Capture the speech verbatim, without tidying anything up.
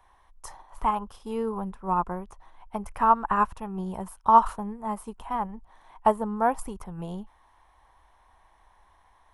thank you and Robert, and come after me as often as you can, as a mercy to me.